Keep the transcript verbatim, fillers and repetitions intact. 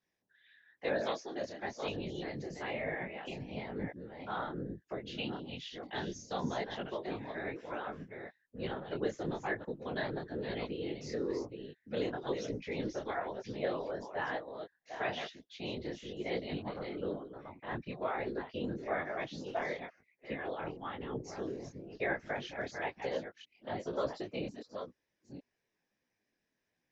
There was also this pressing need and desire in him um, for change, and so much of what we heard from, you know, the wisdom of our kupuna in the community to really the hopes and dreams of our Opio was that fresh change is needed in Honolulu, and people are looking for a fresh start. People are wanting to hear a fresh perspective, and so those two things